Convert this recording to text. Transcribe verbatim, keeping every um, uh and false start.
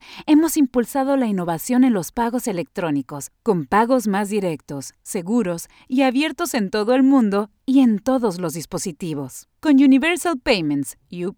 Hemos impulsado la innovación en los pagos electrónicos, con pagos más directos, seguros y abiertos en todo el mundo y en todos los dispositivos. Con Universal Payments, U